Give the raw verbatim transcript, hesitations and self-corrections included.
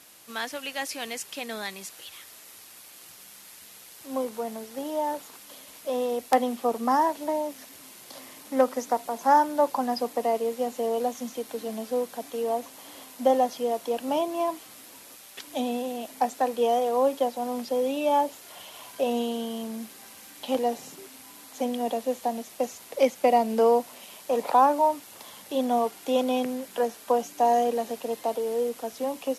Más obligaciones que no dan espera. Muy buenos días. Eh, para informarles lo que está pasando con las operarias de aseo de las instituciones educativas de la ciudad de Armenia. Eh, hasta el día de hoy ya son once días eh, que las señoras están espe- esperando el pago y no obtienen respuesta de la Secretaría de Educación, que